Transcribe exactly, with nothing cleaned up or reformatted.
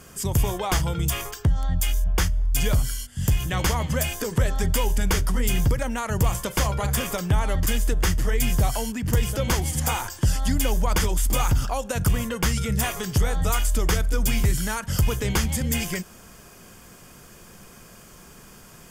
It's on for a while, homie. Yeah. Now I rep the red, the gold, and the green, but I'm not a Rastafari, cause I'm not a prince to be praised. I only praise the Most High. You know I go spot all that greenery and having dreadlocks to rep the weed is not what they mean to me. And